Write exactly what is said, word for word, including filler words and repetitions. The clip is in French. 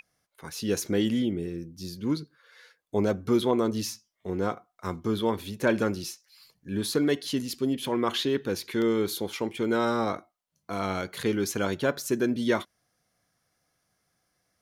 enfin s'il y a Smiley, mais dix douze, on a besoin d'indices. On a un besoin vital d'indices. Le seul mec qui est disponible sur le marché parce que son championnat a créé le salary cap, c'est Dan Bigard.